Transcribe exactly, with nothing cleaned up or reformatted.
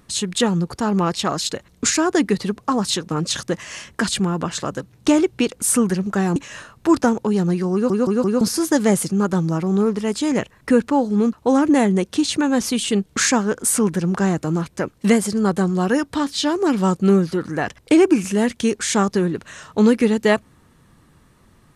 Açıb canını qurtarmağa çalışdı. Uşağı da götürüb alaçıqdan çıxdı. Qaçmağa başladı. Gəlib bir sıldırım qayan. Buradan o yana yolu yol yol yol yolsuz da vəzirin adamları onu öldürəcəklər. Körpə oğlunun onların əlinə keçməməsi üçün uşağı sıldırım qayadan atdı. Vəzirin adamları padşahın arvadını öldürdülər. Elə bildilər ki, uşağı da ölüb. Ona görə də